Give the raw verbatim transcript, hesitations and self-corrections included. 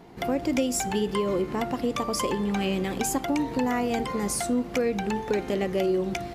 For today's video, ipapakita ko sa inyo ngayon ang isa kong client na super duper talaga yung